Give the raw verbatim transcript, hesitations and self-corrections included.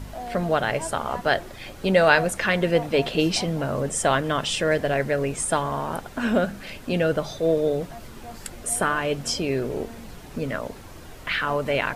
from what I saw, but you know, I was kind of in vacation mode, so I'm not sure that I really saw you know, the whole side to, you know, how they actually